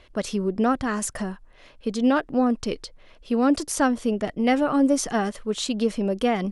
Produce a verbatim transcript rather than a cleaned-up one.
But he would not ask her. He did not want it. He wanted something that never on this earth would she give him again,